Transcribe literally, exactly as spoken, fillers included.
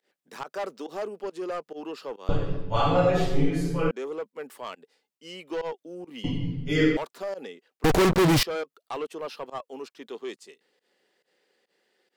ঢাকার দোহার উপজেলা পৌরসভায় বাংলাদেশ মিউনিসিপাল ডেভেলপমেন্ট ফান্ড ইগউরি এর অর্থায়নে প্রকল্প বিষয়ক আলোচনা সভা অনুষ্ঠিত হয়েছে।